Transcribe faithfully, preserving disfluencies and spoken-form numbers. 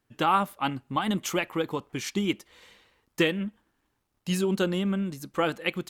Bedarf an meinem Track Record besteht. Denn diese Unternehmen, diese Private Equity